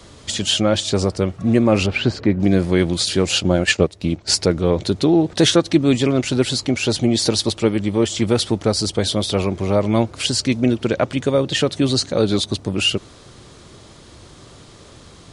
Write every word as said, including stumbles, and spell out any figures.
dwieście trzynaście, a zatem niemalże wszystkie gminy w województwie otrzymają środki z tego tytułu. Te środki były udzielone przede wszystkim przez Ministerstwo Sprawiedliwości we współpracy z Państwową Strażą Pożarną. Wszystkie gminy, które aplikowały te środki, uzyskały w związku z powyższym.